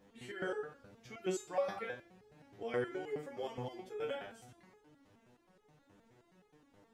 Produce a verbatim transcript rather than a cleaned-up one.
here to the sprocket while you're moving from one hole to the next.